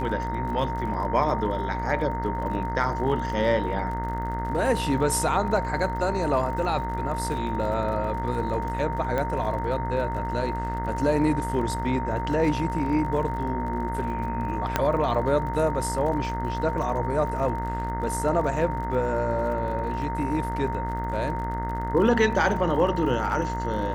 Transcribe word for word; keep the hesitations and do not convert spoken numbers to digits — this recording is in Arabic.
وداخلين مالتي مع بعض ولا حاجة بتبقى ممتعة فوق الخيال يعني. ماشي، بس عندك حاجات تانية لو هتلعب بنفس ال ب- لو بتحب حاجات العربيات ديت هتلاقي هتلاقي نيد فور سبيد، هتلاقي جي تي اي برضو في الحوار العربيات ده، بس هو مش مش داخل عربيات قوي، بس انا بحب آه، جي تي اي في كده، فاهم؟ بقول لك انت عارف انا برضو عارف